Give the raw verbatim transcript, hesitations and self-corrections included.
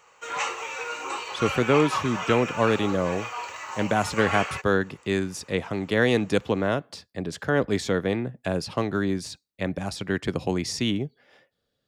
So, for those who don't already know, Ambassador Habsburg is a Hungarian diplomat and is currently serving as Hungary's ambassador to the Holy See.